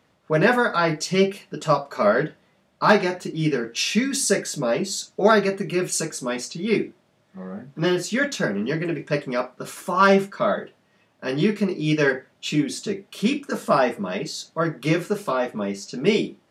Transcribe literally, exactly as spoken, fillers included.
Whenever I take the top card, I get to either choose six mice or I get to give six mice to you. All right. And then it's your turn and you're going to be picking up the five card. And you can either choose to keep the five mice or give the five mice to me.